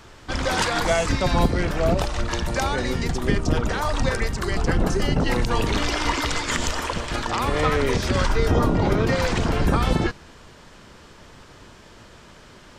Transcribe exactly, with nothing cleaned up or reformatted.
You guys come over as well. Darling, it's better down where it's wetter. Take it from me. I'm not sure they were good days.